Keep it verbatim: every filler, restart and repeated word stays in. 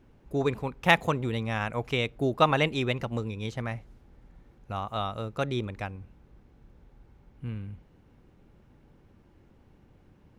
กูเป็นคนแค่คนอยู่ในงานโอเคกูก็มาเล่นอีเวนต์กับมึงอย่างนี้ใช่ไหมเหรอเออเออก็ดีเหมือนกันอืม